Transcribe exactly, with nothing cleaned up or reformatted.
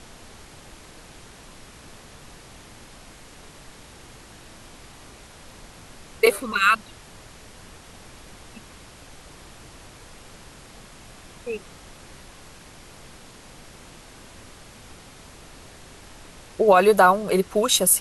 Defumado. Sim. O óleo dá um, ele puxa assim.